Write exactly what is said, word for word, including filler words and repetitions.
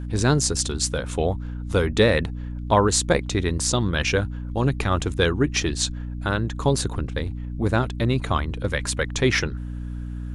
His ancestors, therefore, though dead, are respected in some measure on account of their riches and, consequently, without any kind of expectation.